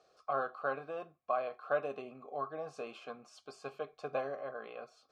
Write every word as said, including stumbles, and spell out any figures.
are accredited by accrediting organizations specific to their areas.